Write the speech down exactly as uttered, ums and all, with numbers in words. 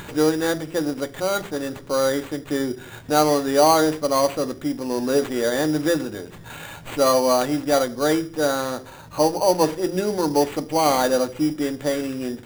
doing that because it's a constant inspiration to not only the artists but also the people who live here and the visitors. So uh, he's got a great, uh, almost innumerable supply that'll keep him painting in